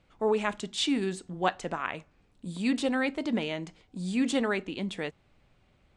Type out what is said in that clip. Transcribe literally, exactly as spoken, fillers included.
where we have to choose what to buy. You generate the demand, you generate the interest.